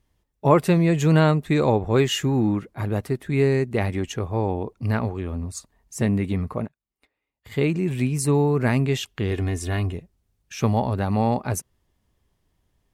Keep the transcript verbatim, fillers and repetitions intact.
آرتمیا جونم توی آبهای شور، البته توی دریاچه ها نه اقیانوس، زندگی میکنه. خیلی ریز و رنگش قرمز رنگه. شما آدما از